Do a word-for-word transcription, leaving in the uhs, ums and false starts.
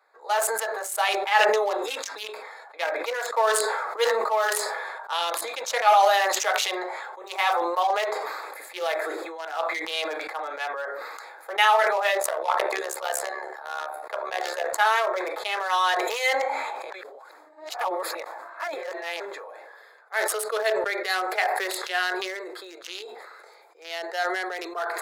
lessons at the site, add a new one each week. I got a beginner's course, rhythm course, um, so you can check out all that instruction when you have a moment, if you feel like you want to up your game and become a member. For now, we're going to go ahead and start walking through this lesson uh, a couple measures at a time. We'll bring the camera on in. And I enjoy. All right, so let's go ahead and break down Catfish John here in the key of G. And uh, remember, any market